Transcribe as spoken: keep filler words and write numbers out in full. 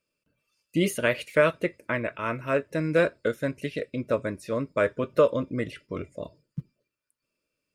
Dies rechtfertigt eine anhaltende öffentliche Intervention bei Butter und Milchpulver.